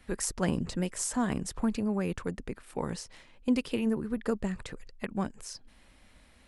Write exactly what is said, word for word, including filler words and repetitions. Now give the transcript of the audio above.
to explain, to make signs pointing away toward the big forest, indicating that we would go back to it at once.